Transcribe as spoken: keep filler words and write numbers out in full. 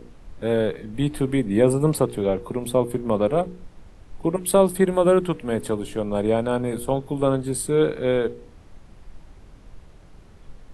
e, B iki B yazılım satıyorlar kurumsal firmalara. Kurumsal firmaları tutmaya çalışıyorlar. Yani hani son kullanıcısı e,